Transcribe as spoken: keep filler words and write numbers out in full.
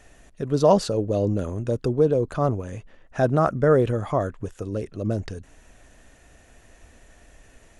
It was also well known that the widow Conway had not buried her heart with the late lamented.